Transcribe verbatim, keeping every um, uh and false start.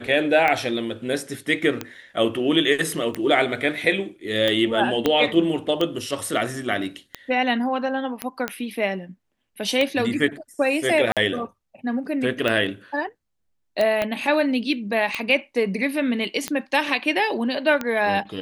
المكان ده عشان لما الناس تفتكر او تقول الاسم او تقول على المكان حلو، آه، يبقى الموضوع على طول وافتكر. مرتبط بالشخص العزيز اللي عليكي. فعلا هو ده اللي انا بفكر فيه فعلا. فشايف لو دي دي فكره فكرة كويسه فكرة يبقى خلاص. هايلة. احنا ممكن نبتدي فكرة هايلة. مثلا، آه، نحاول نجيب حاجات دريفن من الاسم بتاعها كده، ونقدر آه، اوكي.